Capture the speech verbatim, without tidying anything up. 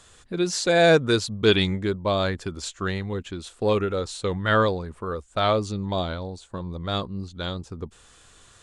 It is sad, this bidding goodbye to the stream which has floated us so merrily for a thousand miles from the mountains down to the